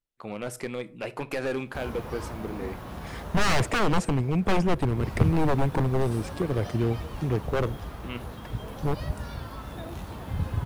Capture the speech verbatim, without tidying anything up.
Como no, es que no hay, no hay con qué hacer un caldo, pues, hombre. Le... No, es que además en ningún país latinoamericano no iba bien con los de izquierda, que yo recuerdo. Mm. ¿No?